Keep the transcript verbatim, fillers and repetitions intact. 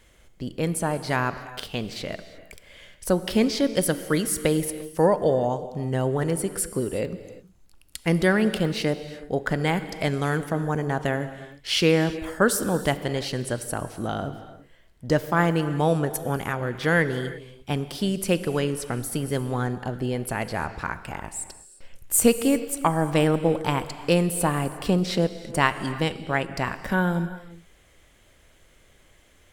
The inside job, kinship. So kinship is a free space for all, no one is excluded. And during kinship, we'll connect and learn from one another, share personal definitions of self-love, defining moments on our journey, and key takeaways from season one of the Inside Job podcast. Tickets are available at inside kinship dot eventbrite dot com.